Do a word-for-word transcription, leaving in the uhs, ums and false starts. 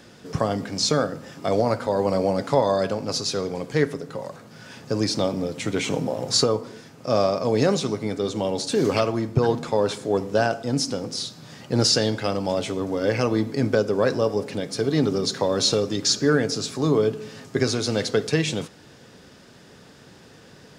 Prime concern. I want a car when I want a car. I don't necessarily want to pay for the car, at least not in the traditional model. So uh, O E Ms are looking at those models too. How do we build cars for that instance in the same kind of modular way? How do we embed the right level of connectivity into those cars so the experience is fluid because there's an expectation of